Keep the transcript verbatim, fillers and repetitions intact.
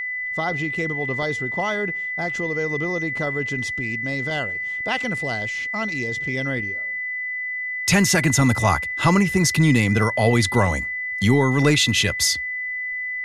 five G capable device required. Actual availability, coverage, and speed may vary. Back in a flash on E S P N Radio. Ten seconds on the clock. How many things can you name that are always growing? Your relationships,